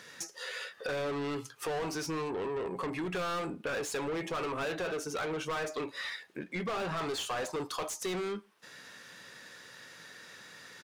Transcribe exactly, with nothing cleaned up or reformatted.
Ähm, vor uns ist ein, ein Computer, da ist der Monitor an einem Halter, das ist angeschweißt und überall haben wir es Schweißen und trotzdem